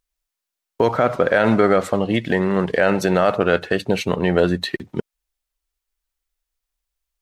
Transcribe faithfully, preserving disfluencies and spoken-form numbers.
Burckhardt war Ehrenbürger von Riedlingen und Ehrensenator der Technischen Universität München.